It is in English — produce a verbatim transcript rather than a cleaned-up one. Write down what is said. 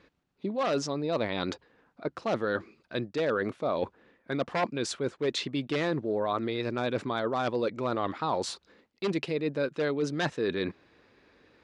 He was, on the other hand, a clever and daring foe, and the promptness with which he began war on me the night of my arrival at Glenarm House indicated that there was method in